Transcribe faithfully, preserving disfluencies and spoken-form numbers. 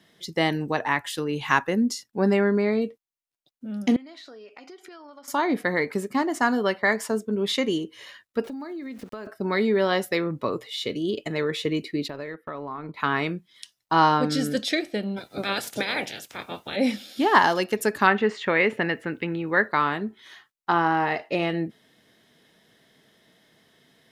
than what actually happened when they were married. Mm. And initially, I did feel a little sorry for her because it kind of sounded like her ex-husband was shitty. But the more you read the book, the more you realize they were both shitty, and they were shitty to each other for a long time. Um, Which is the truth in most marriages, probably. Yeah, like it's a conscious choice, and it's something you work on. Uh, and